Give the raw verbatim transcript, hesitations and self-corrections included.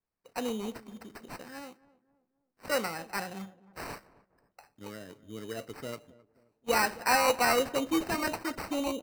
I mean, you can keep it, alright. Story of my life, I don't know. Alright, you want to wrap us up? Yes, alright guys, thank you so much for tuning